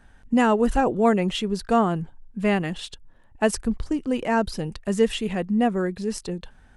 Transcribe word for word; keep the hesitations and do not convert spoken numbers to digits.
Now, without warning, she was gone, vanished, as completely absent as if she had never existed.